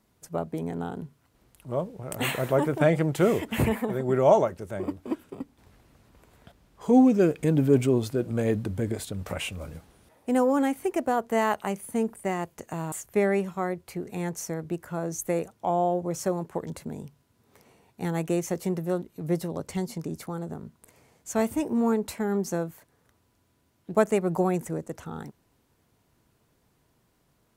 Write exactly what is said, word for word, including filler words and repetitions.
It's about being a nun. Well, I'd like to thank him too. I think we'd all like to thank him. Who were the individuals that made the biggest impression on you? You know, when I think about that, I think that uh, it's very hard to answer because they all were so important to me. And I gave such individual attention to each one of them. So I think more in terms of what they were going through at the time.